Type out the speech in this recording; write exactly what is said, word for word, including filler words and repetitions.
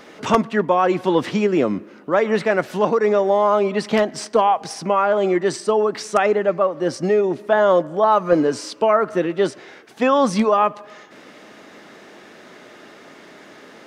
pumped your body full of helium, right? You're just kind of floating along. You just can't stop smiling. You're just so excited about this newfound love and this spark that it just fills you up.